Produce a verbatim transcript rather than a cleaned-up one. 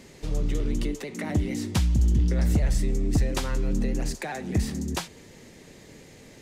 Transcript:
Como lloro y que te calles. Gracias a mis hermanos de las calles.